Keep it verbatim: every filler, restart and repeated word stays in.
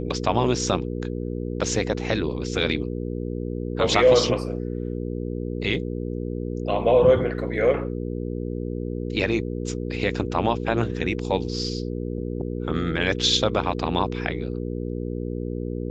بس طعمها مش سمك. بس هي كانت حلوه بس غريبه. انا مش عارف كافيار الصراحه. مثلا. ايه. طعمها قريب من الكافيار. يا ريت. هي كان طعمها فعلا غريب خالص. ما لقيتش شبه طعمها بحاجه.